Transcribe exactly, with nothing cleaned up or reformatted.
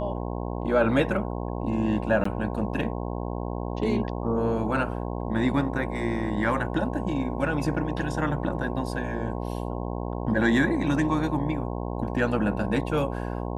iba al metro y claro, lo encontré. Y Sí. oh, bueno, me di cuenta que llevaba unas plantas y bueno, a mí siempre me interesaron las plantas, entonces me lo llevé y lo tengo acá conmigo, cultivando plantas. De hecho,